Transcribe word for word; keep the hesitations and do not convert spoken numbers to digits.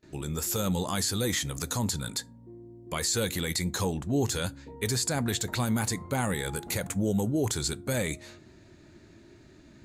in the thermal isolation of the continent. By circulating cold water, it established a climatic barrier that kept warmer waters at bay,